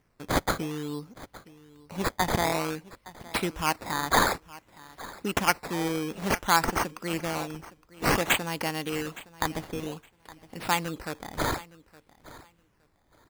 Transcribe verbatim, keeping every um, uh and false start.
to his essay to podcast. We talked through his process of grieving, shifts in identity, empathy, and finding purpose.